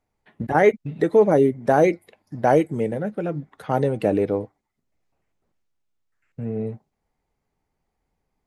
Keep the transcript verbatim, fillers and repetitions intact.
Diet देखो भाई, diet diet main है ना, मतलब खाने में क्या ले रहे हो। हम्म।